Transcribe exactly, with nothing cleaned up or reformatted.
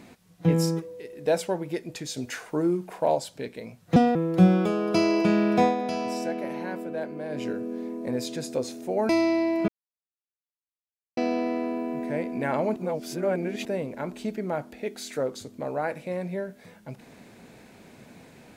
It's that's where we get into some true cross picking. The second half of that measure, and it's just those four. Okay, now I want to know this thing. I'm keeping my pick strokes with my right hand here. I'm